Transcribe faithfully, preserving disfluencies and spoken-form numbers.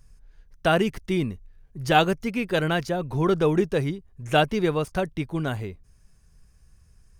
तारीख तीन जागतिकीकरणाच्या घोडदौडीतही जातिव्यवस्था टिकून आहे.